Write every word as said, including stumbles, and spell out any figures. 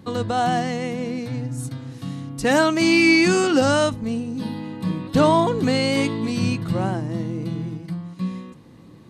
lullabies. Tell me you love me and don't make me cry.